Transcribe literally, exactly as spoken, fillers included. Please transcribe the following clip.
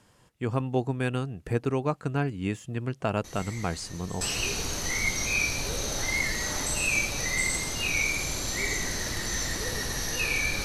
요한복음에는 베드로가 그날 예수님을 따랐다는 말씀은 없습니다.